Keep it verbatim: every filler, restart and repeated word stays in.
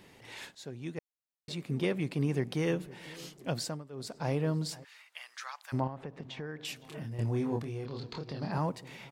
So you guys, you can give. You can either give of some of those items and drop them off at the church, and then we will be able to put them out.